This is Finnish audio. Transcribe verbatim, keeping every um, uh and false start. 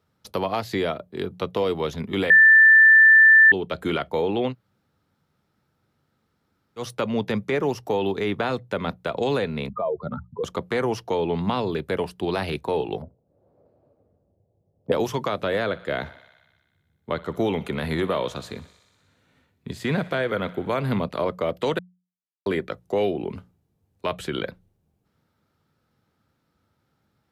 asia, jota toivoisin yleistä kyläkouluun, josta muuten peruskoulu ei välttämättä ole niin kaukana, koska peruskoulun malli perustuu lähikouluun. Ja uskokaa tai älkää, vaikka kuulunkin näihin hyväosasiin, niin sinä päivänä, kun vanhemmat alkaa todella valita koulun lapsilleen,